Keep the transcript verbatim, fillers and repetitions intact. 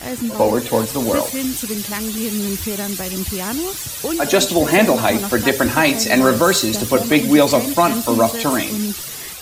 forward towards the world. Adjustable handle height for different heights and reverses to put big wheels up front for rough terrain.